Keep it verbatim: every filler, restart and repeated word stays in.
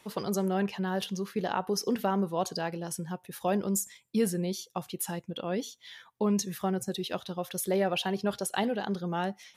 von unserem neuen Kanal schon so viele Abos und warme Worte dagelassen habt. Wir freuen uns irrsinnig auf die Zeit mit euch und wir freuen uns natürlich auch darauf, dass Leia wahrscheinlich noch das ein oder andere Mal